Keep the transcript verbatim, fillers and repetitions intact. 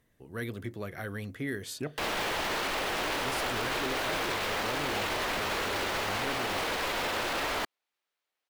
regular people like Irene Pierce. Yep. This directly affected